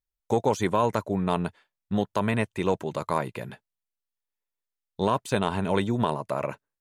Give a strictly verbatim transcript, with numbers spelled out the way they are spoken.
Kokosi valtakunnan, mutta menetti lopulta kaiken. Lapsena hän oli jumalatar,